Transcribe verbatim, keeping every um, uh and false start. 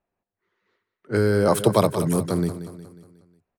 Ε, αυτό παραπονιότανε.